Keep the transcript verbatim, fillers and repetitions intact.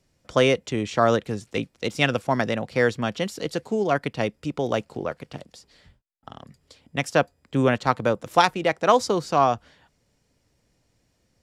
play it to Charlotte because they it's the end of the format. They don't care as much. It's it's a cool archetype. People like cool archetypes. Um, next up, do we want to talk about the Flaffy deck that also saw